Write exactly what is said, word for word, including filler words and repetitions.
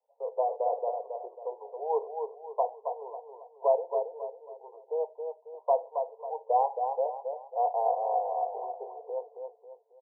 da, da, da, da questão do Moro, Fatino, quarenta e cinco do segundo tempo, Fatino mudar, né, a, a, a, o entendimento